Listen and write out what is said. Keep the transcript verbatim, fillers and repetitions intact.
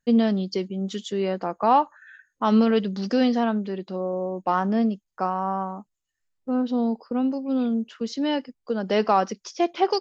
우리는 이제 민주주의에다가 아무래도 무교인 사람들이 더 많으니까. 그래서 그런 부분은 조심해야겠구나. 내가 아직 태- 태국